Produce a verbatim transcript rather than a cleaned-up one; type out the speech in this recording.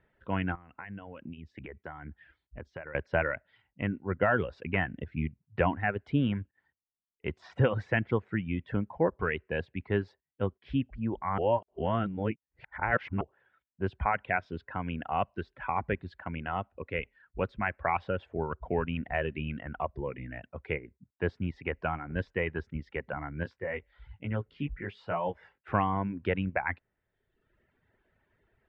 going on. I know what needs to get done, et cetera, et cetera. And regardless, again, if you don't have a team, it's still essential for you to incorporate this because it'll keep you on one. Like, this podcast is coming up. This topic is coming up. Okay, what's my process for recording, editing, and uploading it? Okay, this needs to get done on this day. This needs to get done on this day. And you'll keep yourself from getting back